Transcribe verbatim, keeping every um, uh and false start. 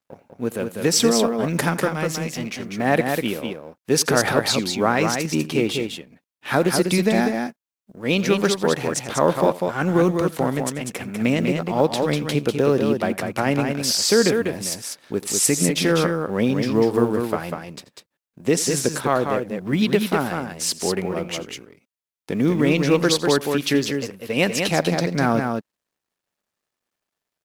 With a visceral, uncompromising, and dramatic feel, this car helps you rise to the occasion. How does it do that? Range Rover Sport has powerful on-road performance and commanding all-terrain capability by combining assertiveness with signature Range Rover refinement. This is the car that redefines sporting luxury. The new Range Rover Sport features advanced cabin technology,